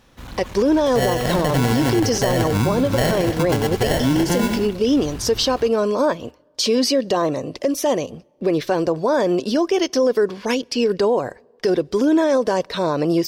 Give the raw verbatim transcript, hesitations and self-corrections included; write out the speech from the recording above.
At Blue Nile dot com, you can design a one-of-a-kind ring with the ease and convenience of shopping online. Choose your diamond and setting. When you find the one, you'll get it delivered right to your door. Go to Blue Nile dot com and use